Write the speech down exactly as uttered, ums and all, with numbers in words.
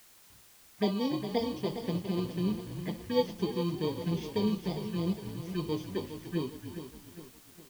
The main benefit comparison appears to be the instant judgment through the sixth group.